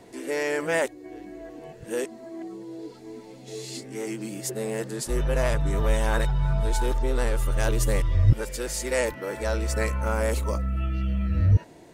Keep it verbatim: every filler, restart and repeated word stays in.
You hear me? Hey. Yeah, be staying just sleep it happy way on it. Just sleep me like for Cali State. Let's just see that boy, Cali State. Alright, what?